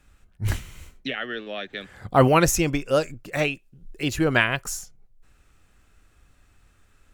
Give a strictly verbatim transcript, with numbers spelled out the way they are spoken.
Yeah, I really like him. I want to see him be. Uh, hey, H B O Max.